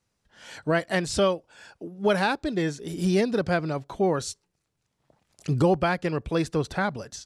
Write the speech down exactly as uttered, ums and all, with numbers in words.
Right. And so what happened is he ended up having to, of course, go back and replace those tablets.